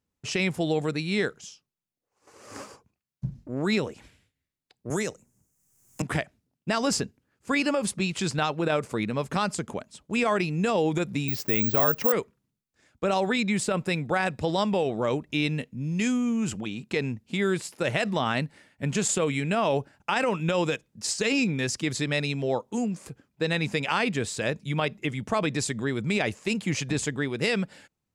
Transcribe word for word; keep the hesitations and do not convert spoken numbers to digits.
shameful over the years. Really? Really? Okay. Now listen, freedom of speech is not without freedom of consequence. We already know that these things are true. But I'll read you something Brad Palumbo wrote in Newsweek, and here's the headline. And just so you know, I don't know that saying this gives him any more oomph than anything I just said. You might, if you probably disagree with me, I think you should disagree with him.